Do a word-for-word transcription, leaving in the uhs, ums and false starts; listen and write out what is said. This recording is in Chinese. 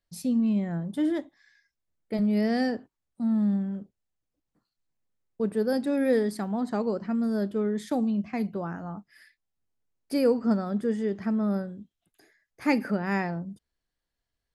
幸运啊，就是感觉，嗯，我觉得就是小猫小狗它们的就是寿命太短了，这有可能就是它们太可爱了。